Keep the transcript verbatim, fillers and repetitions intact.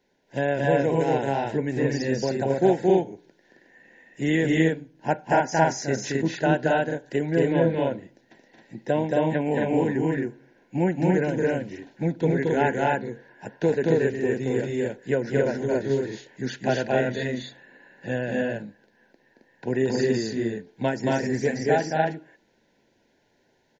É, vou jogar Fluminense e Botafogo e a taça a ser disputada tem o meu nome. Então, então é, um, é um orgulho muito, muito grande. grande. Muito, muito obrigado a toda, toda a diretoria e aos jogadores e os parabéns é, por esse, por esse mais, mais esse aniversário.